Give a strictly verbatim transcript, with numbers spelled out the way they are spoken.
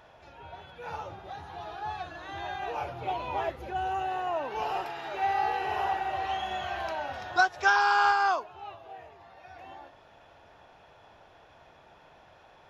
Let's go! Let's go!